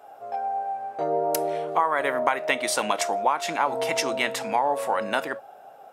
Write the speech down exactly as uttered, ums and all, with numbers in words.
Alright everybody, thank you so much for watching. I will catch you again tomorrow for another